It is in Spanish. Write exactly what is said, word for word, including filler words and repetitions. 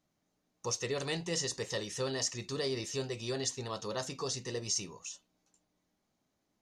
Posteriormente se especializó en la escritura y edición de guiones cinematográficos y televisivos.